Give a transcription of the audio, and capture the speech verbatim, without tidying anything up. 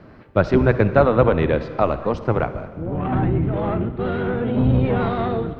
Va ser una cantada d'havaneres a la Costa Brava.